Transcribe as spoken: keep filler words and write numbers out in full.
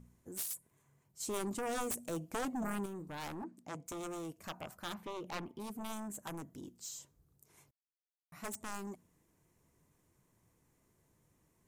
She enjoys a good morning run, a daily cup of coffee, and evenings on the beach. Her husband